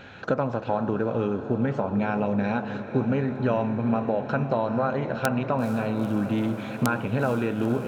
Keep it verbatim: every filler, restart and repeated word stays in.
ก็ต้องสะท้อนดูด้วยว่า เออ คุณไม่สอนงานเรานะ คุณไม่ยอมมาบอกขั้นตอนว่า เฮ้ย ขั้นนี้ต้องยังไง อยู่ดี ๆ มาถึงให้เราเรียนรู้